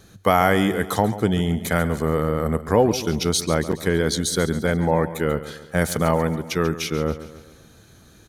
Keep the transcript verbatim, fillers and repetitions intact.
by accompanying kind of a, an approach than just like, okay, as you said in Denmark, uh, half an hour in the church, uh,